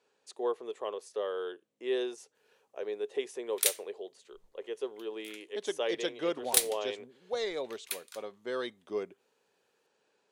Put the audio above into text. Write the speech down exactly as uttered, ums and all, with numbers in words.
score from the Toronto Star is, I mean, the tasting note definitely holds true. Like, it's a really it's exciting, a, it's a good wine, wine. Just way overscored, but a very good